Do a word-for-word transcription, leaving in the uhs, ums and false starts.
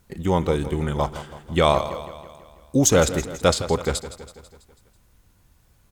juontaja Junila ja useasti tässä podcast